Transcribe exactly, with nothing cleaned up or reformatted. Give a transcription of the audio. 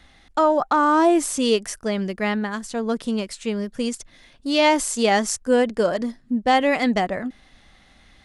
"Oh, I see," exclaimed the Grand Master, looking extremely pleased. "Yes, yes, good, good. Better and better."